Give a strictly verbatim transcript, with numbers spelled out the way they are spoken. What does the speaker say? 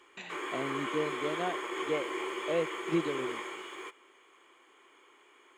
and we can cannot get a three dollar note.